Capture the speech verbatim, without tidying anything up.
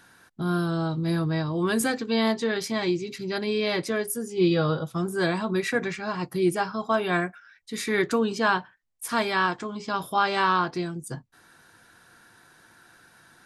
呃，没有没有，我们在这边就是现在已经成家立业，就是自己有房子，然后没事儿的时候还可以在后花园儿就是种一下菜呀，种一下花呀，这样子。